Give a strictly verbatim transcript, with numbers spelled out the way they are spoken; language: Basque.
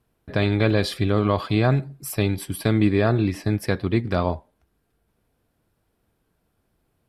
Eta ingeles filologian zein zuzenbidean lizentziaturik dago.